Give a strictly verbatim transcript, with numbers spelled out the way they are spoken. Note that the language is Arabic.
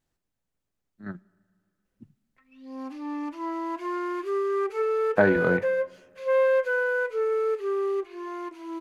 مم. ايوه ايوه.